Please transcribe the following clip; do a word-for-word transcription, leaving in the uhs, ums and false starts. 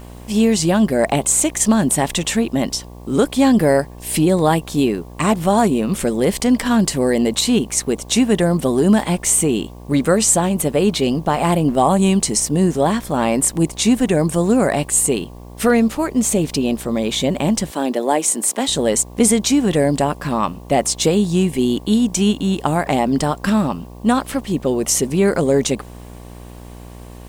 Years younger at six months after treatment. Look younger, feel like you. Add volume for lift and contour in the cheeks with Juvederm Voluma X C. Reverse signs of aging by adding volume to smooth laugh lines with Juvederm Volure X C. For important safety information and to find a licensed specialist, visit Juvederm dot com. That's J U V E D E R M dot com. Not for people with severe allergic